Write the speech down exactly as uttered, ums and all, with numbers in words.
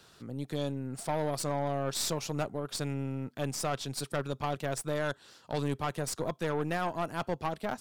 And you can follow us on all our social networks and, and such, and subscribe to the podcast there. All the new podcasts go up there. We're now on Apple Podcasts.